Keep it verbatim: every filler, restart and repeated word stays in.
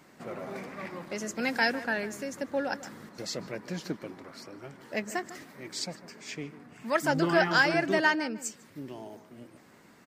Păi se spune că aerul care există este poluat. Dar să plătește pentru asta, da? Exact. Exact. Și vor să aducă aer vândut... de la nemți. Nu.